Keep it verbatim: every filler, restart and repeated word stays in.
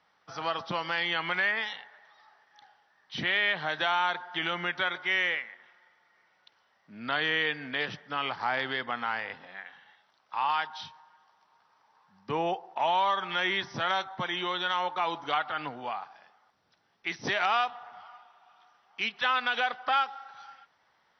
दस वर्षों में ही हमने छह हजार किलोमीटर के नए नेशनल हाईवे बनाए हैं। आज दो और नई सड़क परियोजनाओं का उद्घाटन हुआ है। इससे अब ईटानगर तक